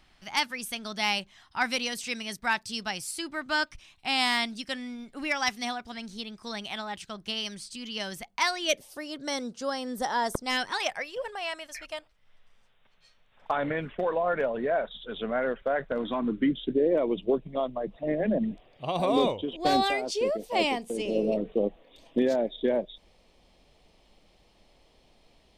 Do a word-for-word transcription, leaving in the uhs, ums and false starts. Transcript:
Every single day, our video streaming is brought to you by Superbook, and you can, we are live from the Hiller Plumbing, Heating, Cooling, and Electrical Game Studios. Elliot Friedman joins us now. Elliot, are you in Miami this weekend? I'm in Fort Lauderdale, yes. As a matter of fact, I was on the beach today. I was working on my tan, and oh, just well, aren't you fancy? So, yes, yes.